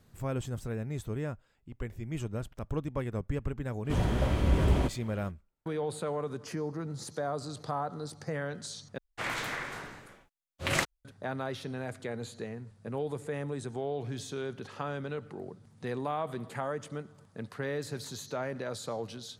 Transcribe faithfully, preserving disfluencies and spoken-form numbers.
φάλος στην Αυστραλιανή ιστορία, υπενθυμίζοντας τα πρότυπα για τα οποία πρέπει να αγωνίζονται οι άνθρωποι σήμερα. We also honor the children, spouses, partners, parents, our nation in Afghanistan, and all the families of all who served at home and abroad. Their love, encouragement, and prayers have sustained our soldiers